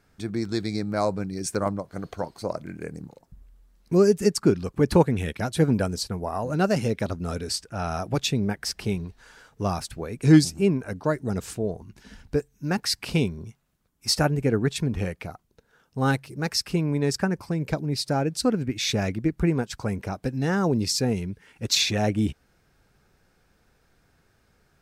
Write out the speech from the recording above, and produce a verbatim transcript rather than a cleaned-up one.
to be living in Melbourne is that I'm not going to peroxide it anymore. Well, it, it's good. Look, we're talking haircuts. We haven't done this in a while. Another haircut I've noticed, uh, watching Max King last week, who's in a great run of form, but Max King is starting to get a Richmond haircut. Like Max King, you know, he's kind of clean cut when he started, sort of a bit shaggy, but pretty much clean cut. But now when you see him, it's shaggy.